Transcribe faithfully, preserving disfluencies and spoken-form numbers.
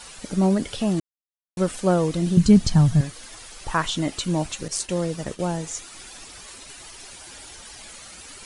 But the moment came, overflowed, and he did tell her, the passionate, tumultuous story that it was.